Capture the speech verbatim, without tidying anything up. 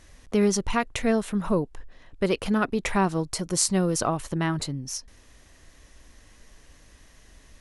There is a packed trail from Hope, but it cannot be traveled till the snow is off the mountains.